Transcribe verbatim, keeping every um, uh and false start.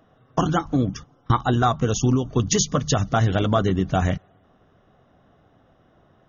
और ना ऊंट। हाँ, अल्लाह अपने रसूलों को जिस पर चाहता है गलबा दे देता है।